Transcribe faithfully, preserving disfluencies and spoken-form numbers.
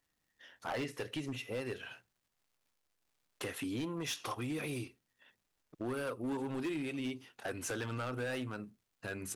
عايز تركيز مش قادر، كافيين مش طبيعي. و... و... والمدير يقول لي ايه، هنسلم النهارده يا ايمن، هنسلم